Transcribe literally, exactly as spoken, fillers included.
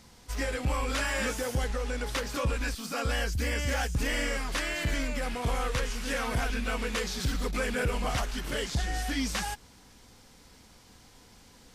Yet it won't last. Look that white girl in the face, told her this was our last dance. Goddamn, Speeding got my heart racing. Yeah, I don't have denominations. You can blame that on my occupation. Seasons.